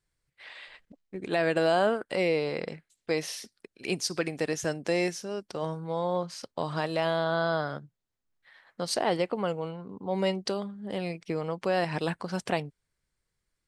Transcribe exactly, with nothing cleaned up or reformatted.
La verdad, eh, pues in- súper interesante eso. De todos modos, ojalá, no sé, haya como algún momento en el que uno pueda dejar las cosas tranquilas